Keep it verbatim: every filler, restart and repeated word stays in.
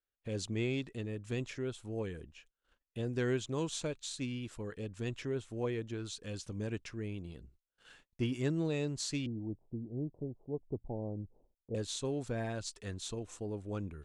has made an adventurous voyage, and there is no such sea for adventurous voyages as the Mediterranean, the inland sea which the ancients looked upon as so vast and so full of wonder.